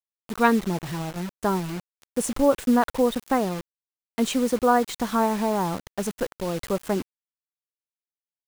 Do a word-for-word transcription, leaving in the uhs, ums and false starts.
The grandmother, however, dying, the support from that quarter failed, and she was obliged to hire her out as a footboy to a French